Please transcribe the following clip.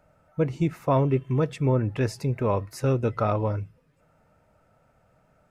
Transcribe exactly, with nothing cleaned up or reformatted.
But he found it much more interesting to observe the Kawan.